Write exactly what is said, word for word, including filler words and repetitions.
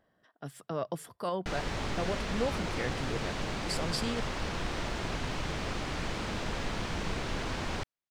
of, uh, of verkopen, dan wordt het nog een keer duurder. Dus dan zie je